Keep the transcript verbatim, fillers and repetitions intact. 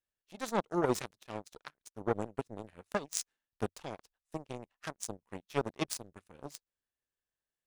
She does not always have the chance to act the woman written in her face, the tart, thinking, handsome creature that Ibsen prefers.